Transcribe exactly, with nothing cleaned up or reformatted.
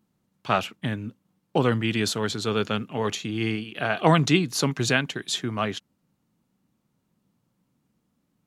Pat, in other media sources other than R T E, uh, or indeed some presenters who might